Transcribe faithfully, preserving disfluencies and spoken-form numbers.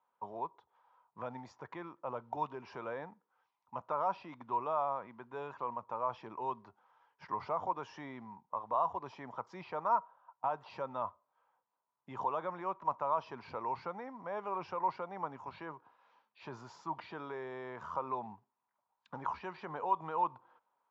ואני מסתכל על הגודל שלהן, מטרה שהיא גדולה היא בדרך כלל מטרה של עוד שלושה חודשים, ארבעה חודשים, חצי שנה, עד שנה. היא יכולה גם להיות מטרה של שלוש שנים, מעבר לשלוש שנים אני חושב שזה סוג של uh, חלום. אני חושב שמאוד מאוד